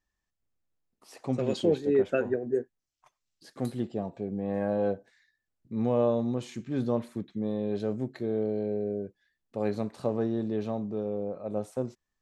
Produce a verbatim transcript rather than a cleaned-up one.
C'est Ça va compliqué, je te changer cache ta vie pas. en bien. C'est compliqué un peu, mais euh, moi, moi, je suis plus dans le foot. Mais j'avoue que, par exemple, travailler les jambes euh, à la salle,